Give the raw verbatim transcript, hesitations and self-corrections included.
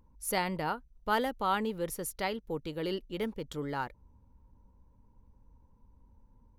Santa பல பாணி versus style போட்டிகளில் இடம்பெற்றுள்ளார்.